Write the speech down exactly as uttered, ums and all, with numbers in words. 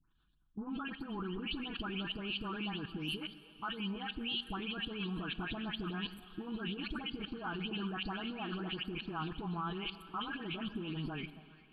உங்களுக்கு ஒரு உறுப்பினர் படிவத்தை தொலைநகல் செய்து அதை நிரப்பி படிவத்தை உங்கள் கட்டணத்துடன் உங்கள் இருப்பிடத்திற்கு அருகிலுள்ள தலைமை அலுவலகத்திற்கு அனுப்புமாறு அவர்களிடம் கேளுங்கள்.